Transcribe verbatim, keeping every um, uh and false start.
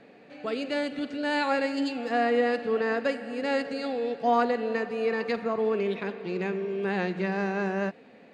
وإذا تتلى عليهم آياتنا بينات قال الذين كفروا للحق لما جاء